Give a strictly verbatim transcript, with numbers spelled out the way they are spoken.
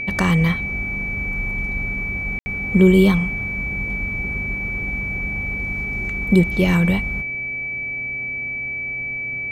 อาการนะรู้หรือยังหยุดยาวด้วย